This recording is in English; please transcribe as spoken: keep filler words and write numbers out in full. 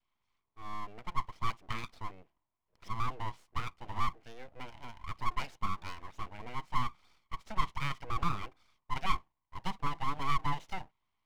Um, we could have to switch back from Columbus back to the rock. Do you mean uh, to a baseball game or something? I mean, it's, uh, it's too much to ask in my mind. But again, at this point, they only have those two.